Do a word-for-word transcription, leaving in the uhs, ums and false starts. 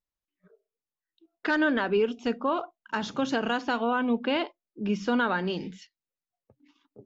Kanona bihurtzeko askoz errazagoa nuke gizona banintz.